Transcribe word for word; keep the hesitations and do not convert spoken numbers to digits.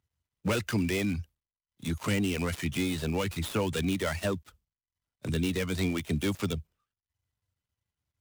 welcomed in Ukrainian refugees, and rightly so. They need our help, and they need everything we can do for them.